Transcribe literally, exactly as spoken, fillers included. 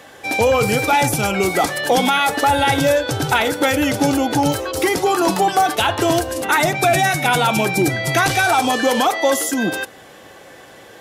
O ní báyìí ló gbà ó máa pẹ́ láyé àìpẹ́rí gúnugún kí gúnugún mọ́ ká dún àìpẹ́rí àkàlàmọ̀gbò kákàlàmọ̀gbò mọ́ kó sùn.